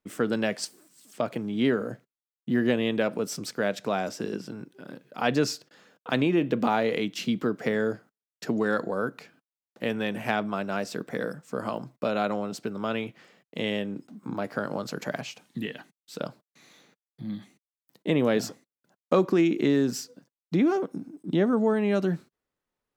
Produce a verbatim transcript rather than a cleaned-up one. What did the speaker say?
for the next fucking year, you're going to end up with some scratch glasses. And I just, I needed to buy a cheaper pair to wear at work and then have my nicer pair for home. But I don't want to spend the money, and my current ones are trashed. Yeah. So mm. anyways, yeah. Oakley is, do you have, you ever wore any other